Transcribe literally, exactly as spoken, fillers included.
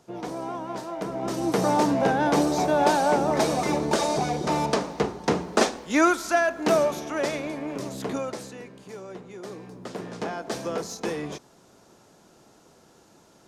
You said no strings could secure you at the station.